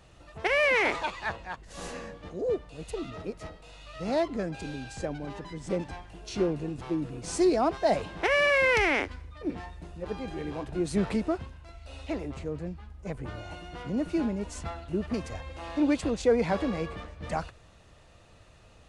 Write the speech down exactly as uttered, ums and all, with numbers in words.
Oh, wait a minute. They're going to need someone to present Children's B B C, aren't they? Hmm. Never did really want to be a zookeeper. Hello, children, everywhere. In a few minutes, Blue Peter, in which we'll show you how to make duck